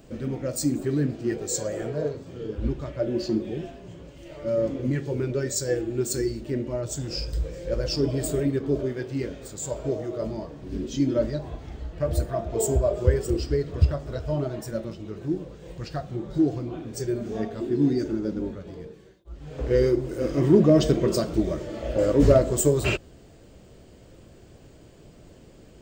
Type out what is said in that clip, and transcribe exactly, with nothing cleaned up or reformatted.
Demokracia në fillim të jetës së ende nuk ka kaluar shumë kohë. Mirë po mendoj se nëse i kemi parasysh edhe shohim historinë e popujve tjerë, se sa kohë ju ka marrë, qindra vjet, prapë se prapë Kosova po ecën shpejt për shkak të rrethonave në cilat është ndërtuar, për shkak të kohën në cilën ka filluar jetën e vet demokratike. Rruga është e përcaktuar. Rruga e Kosovës